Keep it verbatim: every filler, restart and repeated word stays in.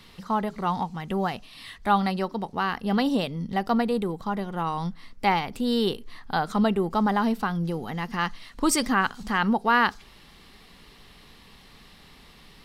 ข้อเรียกร้องออกมาด้วยรองนายกก็บอกว่ายังไม่เห็นแล้วก็ไม่ได้ดูข้อเรียกร้องแต่ที่เอ่อเขามาดูก็มาเล่าให้ฟังอยู่นะคะผู้สื่อข่าวถามบอกว่า